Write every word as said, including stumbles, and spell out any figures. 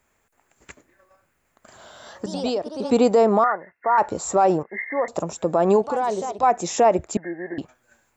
Сбер, ты передай маме, папе своим и сестрам, чтобы они украли спать и шарик тебе вели.